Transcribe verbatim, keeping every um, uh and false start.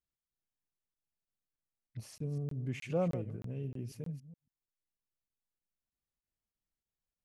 İsim Büşra mıydı? Neydi isim?